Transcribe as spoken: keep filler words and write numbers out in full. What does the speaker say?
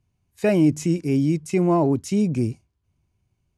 fẹ̀yìntì èyí tí wọn ò tíì gé.